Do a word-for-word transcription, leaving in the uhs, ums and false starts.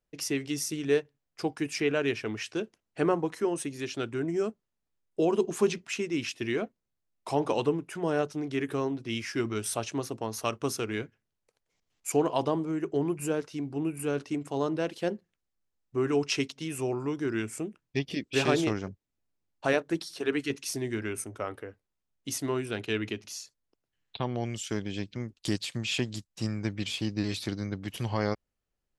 sevgilisiyle çok kötü şeyler yaşamıştı. Hemen bakıyor on sekiz yaşına dönüyor. Orada ufacık bir şey değiştiriyor. Kanka adamın tüm hayatının geri kalanında değişiyor, böyle saçma sapan sarpa sarıyor. Sonra adam böyle onu düzelteyim, bunu düzelteyim falan derken böyle o çektiği zorluğu görüyorsun. Peki bir Ve şey hani soracağım. hayattaki kelebek etkisini görüyorsun kanka. İsmi o yüzden kelebek etkisi. Tam onu söyleyecektim. Geçmişe gittiğinde bir şeyi değiştirdiğinde bütün hayat